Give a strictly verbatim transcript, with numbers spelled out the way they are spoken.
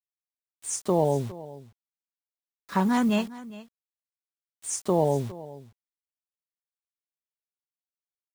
stall, 강하네, stall,